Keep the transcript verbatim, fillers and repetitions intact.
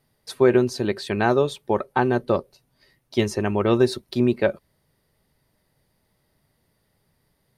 Fueron seleccionados por Anna Todd, quien se enamoró de su química juntos.